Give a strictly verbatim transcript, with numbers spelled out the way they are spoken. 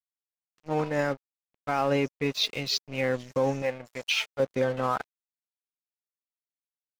Mona Valley Beach is near Bonin Beach, but they are not.